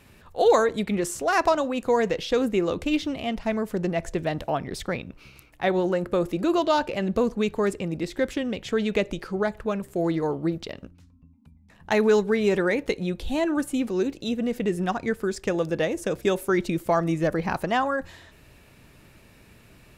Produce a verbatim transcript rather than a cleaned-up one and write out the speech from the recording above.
Or you can just slap on a WeCore that shows the location and timer for the next event on your screen. I will link both the Google Doc and both WeCores in the description. Make sure you get the correct one for your region. I will reiterate that you can receive loot even if it is not your first kill of the day, so feel free to farm these every half an hour.